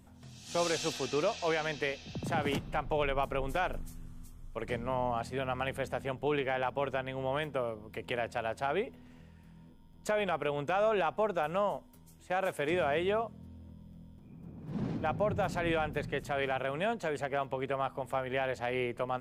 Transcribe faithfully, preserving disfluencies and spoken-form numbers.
sobre su futuro. Obviamente Xavi tampoco le va a preguntar, porque no ha sido una manifestación pública de Laporta en ningún momento que quiera echar a Xavi. Xavi no ha preguntado, Laporta no se ha referido a ello. Laporta ha salido antes que Xavi la reunión, Xavi se ha quedado un poquito más con familiares ahí tomando